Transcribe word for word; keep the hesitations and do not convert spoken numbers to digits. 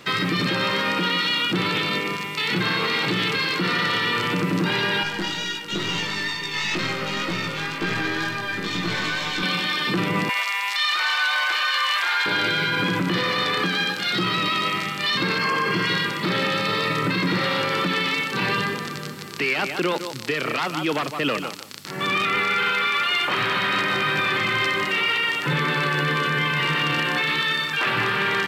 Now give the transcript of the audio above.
Teatro de Radio Barcelona.